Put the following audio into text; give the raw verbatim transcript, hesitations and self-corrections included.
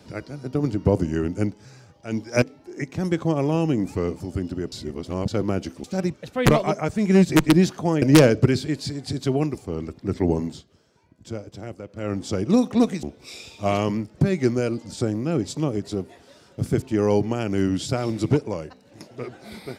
I, I don't want to bother you, and and, and uh, it can be quite alarming for for things to be obsessive or so, so magical. Daddy, it's probably not I, I think it is. It, it is quite. Yeah, but it's it's it's it's a wonder for little ones to to have their parents say, "Look, look, it's um, pig," and they're saying, "No, it's not. It's a a fifty-year-old man who sounds a bit like." But, but